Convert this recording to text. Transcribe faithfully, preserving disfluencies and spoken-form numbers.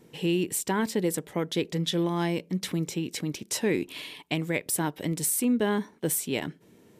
He started as a project in July in twenty twenty-two and wraps up in December this year.